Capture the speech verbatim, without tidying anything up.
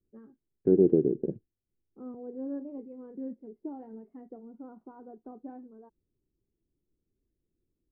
啊。对对对对对。嗯，我觉得那个地方就是挺漂亮的，看小红书上发的照片什么的。